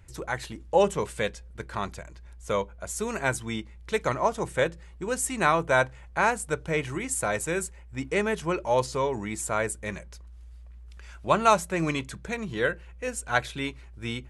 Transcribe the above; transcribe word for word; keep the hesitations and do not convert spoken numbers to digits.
to actually auto-fit the content. So as soon as we click on auto-fit, you will see now that as the page resizes, the image will also resize in it. One last thing we need to pin here is actually the